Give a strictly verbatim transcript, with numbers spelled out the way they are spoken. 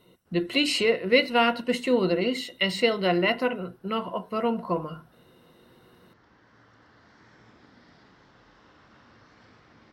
De plysje wit wa't de bestjoerder is en sil dêr letter noch op weromkomme.